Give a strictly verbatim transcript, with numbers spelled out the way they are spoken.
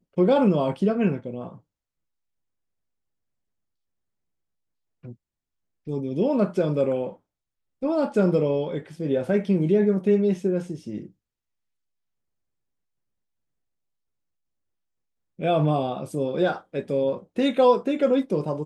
尖るのは諦めるのかな。どう、どうなっちゃうんだろう。どうなっちゃうんだろう、エクスペリア。最近売り上げも低迷してるらしいし。いや、まあ、そう、いや、えっと、定価を、定価の一途をたど